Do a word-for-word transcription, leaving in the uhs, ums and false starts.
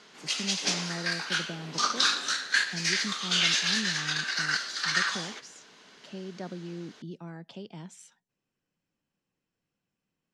a singer-songwriter for the band The Clips, and you can find them online at The Clips, K W E R K S,